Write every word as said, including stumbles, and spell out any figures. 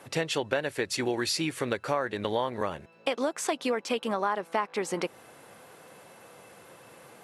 potential benefits you will receive from the card in the long run. It looks like you are taking a lot of factors into